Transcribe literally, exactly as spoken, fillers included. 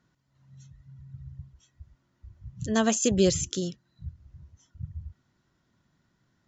новосибирский